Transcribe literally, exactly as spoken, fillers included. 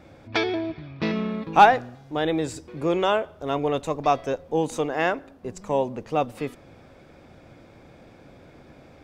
Hi, my name is Gunnar and I'm going to talk about the Olsson amp. It's called the Club fifty.